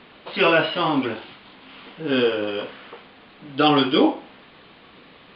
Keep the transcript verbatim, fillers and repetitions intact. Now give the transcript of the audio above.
Tire la sangle euh, dans le dos.